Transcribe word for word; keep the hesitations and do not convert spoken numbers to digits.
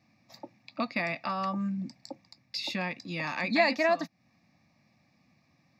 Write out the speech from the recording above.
Okay, um, should I, yeah, I Yeah, I get out so. the